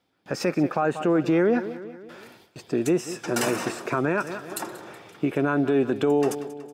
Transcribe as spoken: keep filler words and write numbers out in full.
A second closed storage area. Just do this and those just come out. You can undo the door